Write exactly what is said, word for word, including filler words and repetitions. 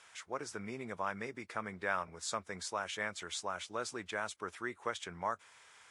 What is the meaning of I may be coming down with something slash answer slash Leslie Jasper three question mark?